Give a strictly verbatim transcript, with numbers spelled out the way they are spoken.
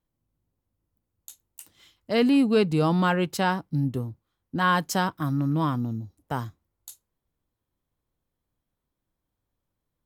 Eluigwe dị ọmarịcha ndo na-acha anụnụ anụnụ taa.